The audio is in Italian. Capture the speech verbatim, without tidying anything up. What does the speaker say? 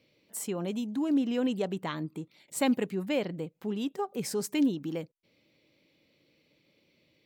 di due milioni di abitanti, sempre più verde, pulito e sostenibile.